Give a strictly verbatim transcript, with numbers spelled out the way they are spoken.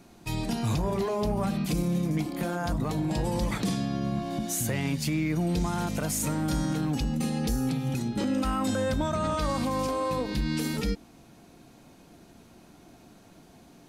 Rolou a química do amor, senti uma atração. Não demorou,